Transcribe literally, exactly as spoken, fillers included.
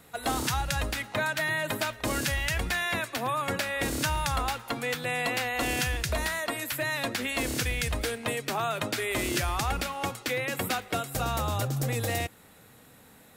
अर्ज करे सपने में भोलेनाथ मिले, पैरी से भी प्रीत निभाते यारों के साथ साथ मिले।